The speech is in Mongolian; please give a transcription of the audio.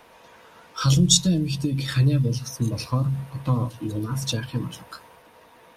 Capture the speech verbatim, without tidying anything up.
Халамжтай эмэгтэйг ханиа байлгасан болохоор одоо юунаас ч айх юм алга.